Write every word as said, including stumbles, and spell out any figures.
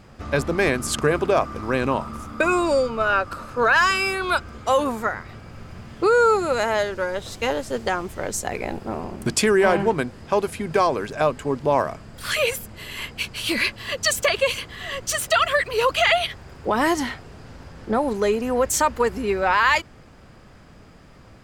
as the man scrambled up and ran off. Boom! Uh, crime over. Woo, Edrush, gotta sit down for a second. Oh. The teary-eyed uh. woman held a few dollars out toward Laura. Please, here, just take it. Just don't hurt me, okay? What? No, lady, what's up with you? I...